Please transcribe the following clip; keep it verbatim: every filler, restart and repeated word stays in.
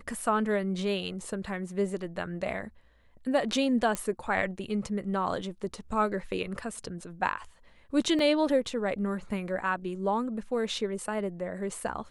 Cassandra and Jane sometimes visited them there, and that Jane thus acquired the intimate knowledge of the topography and customs of Bath, which enabled her to write Northanger Abbey long before she resided there herself.